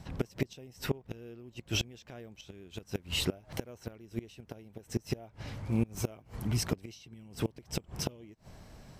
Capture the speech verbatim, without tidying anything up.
bezpieczeństwu ludzi, którzy mieszkają przy rzece Wiśle. Teraz realizuje się ta inwestycja za blisko dwieście milionów złotych, co, co jest